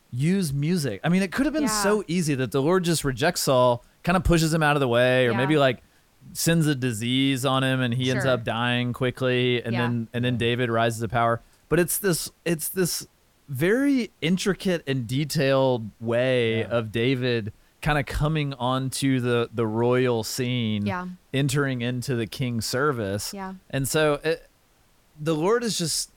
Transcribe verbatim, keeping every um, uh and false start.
use music. I mean, it could have been yeah. so easy that the Lord just rejects Saul, kind of pushes him out of the way, or yeah. maybe like sends a disease on him and he sure. ends up dying quickly, and yeah. then and then David rises to power. But it's this it's this very intricate and detailed way yeah. of David kind of coming onto the the royal scene, yeah. entering into the king's service. Yeah. And so it, the Lord is just